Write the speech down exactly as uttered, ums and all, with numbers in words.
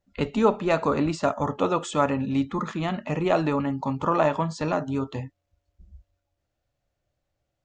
Etiopiako Eliza Ortodoxoaren liturgian herrialde honen kontrola egon zela diote.